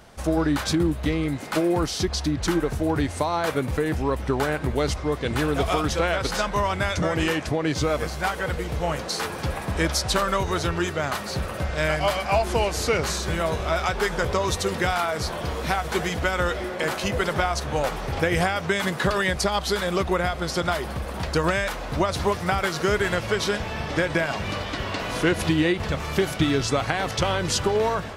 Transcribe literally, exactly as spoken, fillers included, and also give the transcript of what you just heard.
forty-two, game four, sixty-two to forty-five in favor of Durant and Westbrook, and here in the uh, first the half, it's number on that twenty-eight twenty-seven. It's not going to be points. It's turnovers and rebounds. And uh, also assists. You know, I, I think that those two guys have to be better at keeping the basketball. They have been in Curry and Thompson, and look what happens tonight. Durant, Westbrook not as good and efficient. They're down. fifty-eight to fifty is the halftime score.